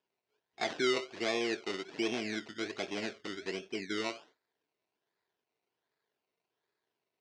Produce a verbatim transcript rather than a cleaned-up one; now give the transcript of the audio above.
Ha sido acusado de corrupción en múltiples ocasiones por diferentes vías